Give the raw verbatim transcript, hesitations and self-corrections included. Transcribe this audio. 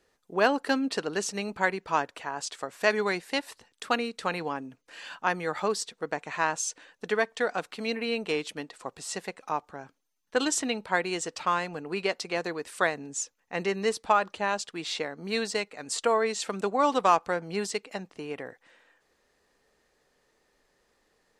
Welcome to the Listening Party Podcast for February fifth, twenty twenty-one. I'm your host, Rebecca Haas, the Director of Community Engagement for Pacific Opera. The Listening Party is a time when we get together with friends, and in this podcast we share music and stories from the world of opera, music, and theatre.